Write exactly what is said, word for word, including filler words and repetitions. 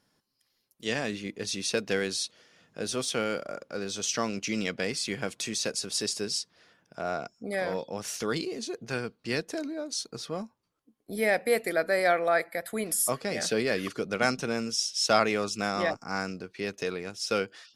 Yeah, as you as you said, there is there's also uh, there's a strong junior base. You have two sets of sisters, uh, Yeah. or or three, is it? The Pietelias as well? Yeah, Pietila, they are like uh, twins. Okay, Yeah. so yeah, you've got the Rantanens, Sarios now, Yeah. and the Pietelias. So